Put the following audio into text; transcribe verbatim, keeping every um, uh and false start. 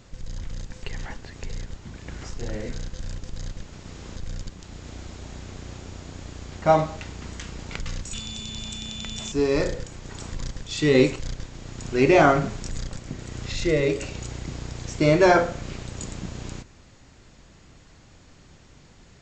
Cameron's a cave. Stay. Come. Sit. Shake. Lay down. Shake. Stand up.